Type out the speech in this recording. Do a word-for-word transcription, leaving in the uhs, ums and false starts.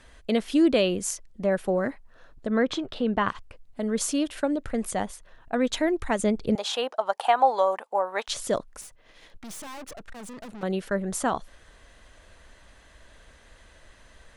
In a few days, therefore, the merchant came back and received from the princess a return present in the shape of a camel load or rich silks, besides a present of money for himself.